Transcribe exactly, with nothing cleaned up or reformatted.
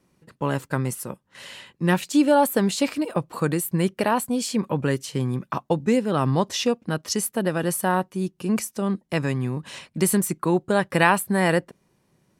Polévka miso. Navštívila jsem všechny obchody s nejkrásnějším oblečením a objevila mod shop na tři sta devadesát Kingston Avenue, kde jsem si koupila krásné red